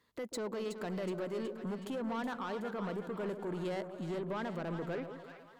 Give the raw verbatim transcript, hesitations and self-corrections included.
இரத்தச்சோகையை கண்டறிவதில் முக்கியமான ஆய்வக மதிப்புகளுக்குரிய இயல்பான வரம்புகள்